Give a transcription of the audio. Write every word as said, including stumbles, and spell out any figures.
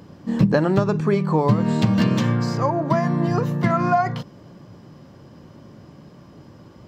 then another pre-chorus. So when you feel like